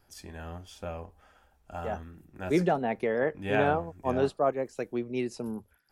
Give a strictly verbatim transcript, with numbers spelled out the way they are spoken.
you know, so um, yeah. that's, we've done that, Garrett, yeah, you know, on yeah. those projects, like we've needed some